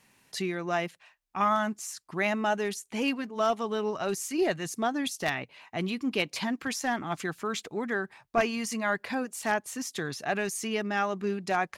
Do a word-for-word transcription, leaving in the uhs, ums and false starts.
to your life. Aunts, grandmothers, they would love a little Osea this Mother's Day. And you can get ten percent off your first order by using our code SATSisters at osea malibu dot